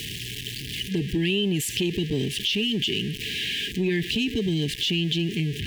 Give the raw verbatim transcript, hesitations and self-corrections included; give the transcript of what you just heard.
the brain is capable of changing, we are capable of changing in